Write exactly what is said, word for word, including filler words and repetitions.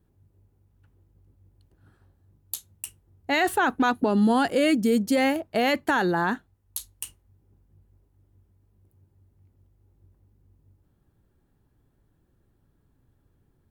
Ẹ̀fà papọ̀ mọ́ èje jẹ́ ẹ̀ẹ́tàlá.